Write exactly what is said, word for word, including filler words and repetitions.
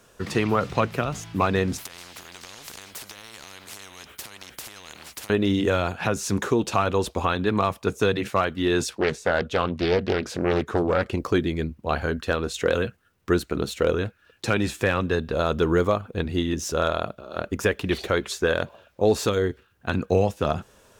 Teamwork Podcast. My name's Tony. Uh, has some cool titles behind him after thirty-five years with uh, John Deere, doing some really cool work, including in my hometown, Australia, Brisbane, Australia. Tony's founded uh, The River, and he's uh, executive coach there. Also an author